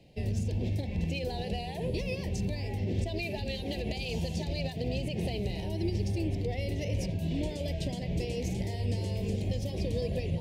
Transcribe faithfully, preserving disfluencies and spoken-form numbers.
Do you love it there? Yeah, yeah, it's great. Tell me about, I mean, I've never been, so tell me about the music scene there. Oh, the music scene's great. It's more electronic based, and um, there's also really great